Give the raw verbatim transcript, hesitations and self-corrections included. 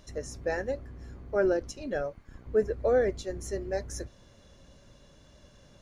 Hispanic or Latino with origins in Mexico.